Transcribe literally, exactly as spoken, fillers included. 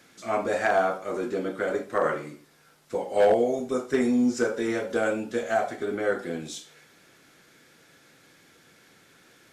on behalf of the Democratic Party for all the things that they have done to African Americans